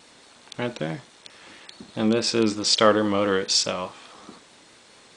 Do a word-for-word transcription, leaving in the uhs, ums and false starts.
right there. And this is the starter motor itself.